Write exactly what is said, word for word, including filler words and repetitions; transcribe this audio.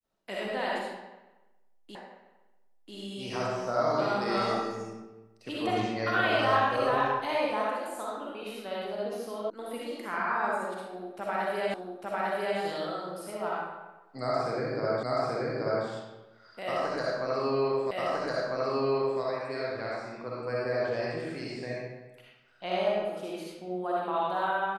É verdade. E E. ração, e Aham. ter, E, tipo, tem- higiene ah, e dá, e dá, ocupacional. é, e dá atenção pro bicho, né? Às vezes a pessoa não fica em casa, tipo, trabalha viajando, sei lá. Nossa, é verdade. É, Nossa, cara, quando, nossa, cara, quando fala em viajar, assim, quando vai viajar é difícil, hein? é, porque, tipo, o animal dá.